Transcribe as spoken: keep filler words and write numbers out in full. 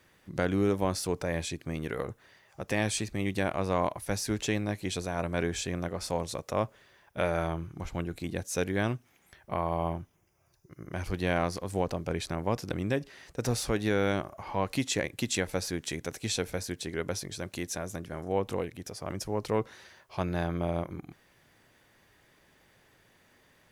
belül van szó teljesítményről. A teljesítmény ugye az a feszültségnek és az áramerősségnek a szorzata, most mondjuk így egyszerűen, a, mert ugye az, az volt amper is nem watt, de mindegy. Tehát az, hogy ha kicsi, kicsi a feszültség, tehát kisebb feszültségről beszélünk, és nem kétszáznegyven voltról, vagy kétszázharminc voltról, hanem